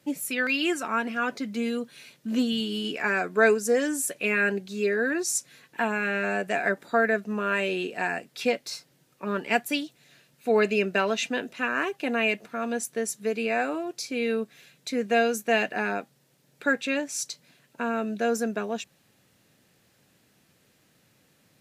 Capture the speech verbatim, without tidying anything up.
series on how to do the uh, roses and gears uh, that are part of my uh, kit on Etsy for the embellishment pack, and I had promised this video to to those that uh, purchased um, those embellishments.